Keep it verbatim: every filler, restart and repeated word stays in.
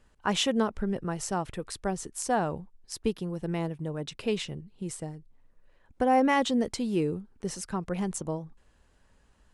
"I should not permit myself to express it so, speaking with a man of no education," he said. "But I imagine that to you this is comprehensible."